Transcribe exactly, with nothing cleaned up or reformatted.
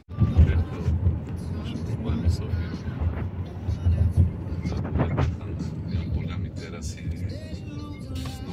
Máme Sofiu. Podľa mi teraz je